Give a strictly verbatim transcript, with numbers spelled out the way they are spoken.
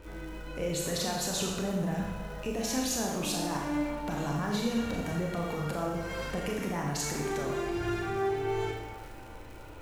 És deixar-se sorprendre i deixar-se arrossegar per la màgia, però també pel control d'aquest gran escriptor.